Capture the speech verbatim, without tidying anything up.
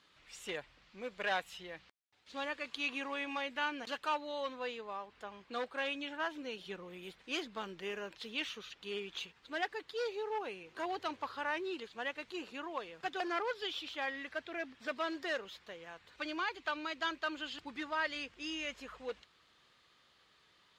все. Мы братья. Смотря какие герои Майдана, за кого он воевал там. На Украине же разные герои есть. Есть бандеровцы, есть шушкевичи. Смотря какие герои. Кого там похоронили, смотря каких героев. Которые народ защищали или которые за Бандеру стоят. Понимаете, там Майдан, там же убивали и этих вот